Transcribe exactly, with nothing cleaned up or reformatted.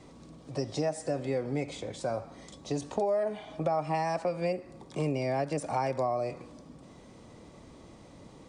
the gist of your mixture. So just pour about half of it in there. I just eyeball it.